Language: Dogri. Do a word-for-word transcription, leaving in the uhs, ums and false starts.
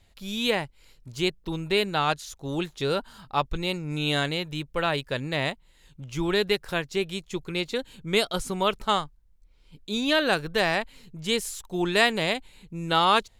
की ऐ जे तुं'दे नाच स्कूल च अपने ञ्याणे दी पढ़ाई कन्नै जुड़े दे खर्चें गी चुक्कने च में असमर्थ आं? इ'यां लगदा ऐ जे स्कूलै ने नाच